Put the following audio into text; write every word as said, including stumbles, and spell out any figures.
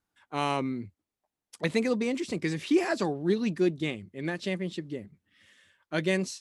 Um, I think it'll be interesting because if he has a really good game in that championship game against